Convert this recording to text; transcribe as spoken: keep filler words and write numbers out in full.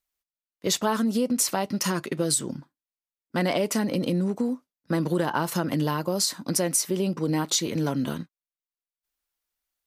Wir sprachen jeden zweiten Tag über Zoom. Meine Eltern in Enugu, mein Bruder Afam in Lagos und sein Zwilling Bonachi in London.